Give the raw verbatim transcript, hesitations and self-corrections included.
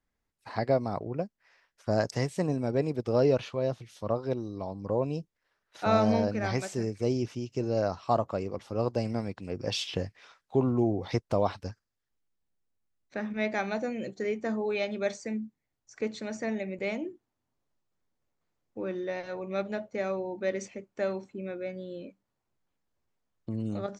في حاجة معقولة. فتحس ان المباني بتغير شوية في الفراغ العمراني، اه ممكن فنحس عامة. زي فيه كده حركة، يبقى الفراغ دايناميك ما يبقاش كله حتة واحدة. فاهماك. عامة ابتديت اهو يعني برسم سكتش مثلا لميدان، وال... والمبنى بتاعه بارز حتة، وفي مباني مم.